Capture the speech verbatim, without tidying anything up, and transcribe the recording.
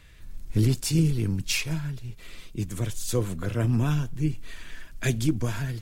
Летели, мчали, и дворцов громады огибали.